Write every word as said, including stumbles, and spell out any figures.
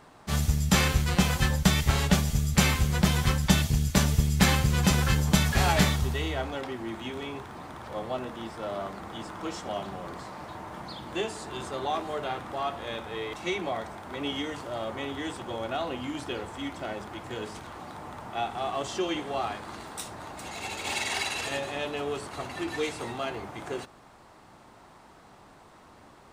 Hi, today I'm going to be reviewing uh, one of these um, these push lawnmowers. This is a lawnmower that I bought at a Kmart many years uh, many years ago, and I only used it a few times because uh, I'll show you why. And, and it was a complete waste of money because